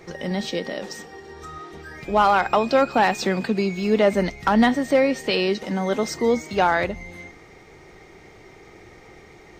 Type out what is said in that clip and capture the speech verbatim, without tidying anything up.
initiatives. While our outdoor classroom could be viewed as an unnecessary stage in a little school's yard,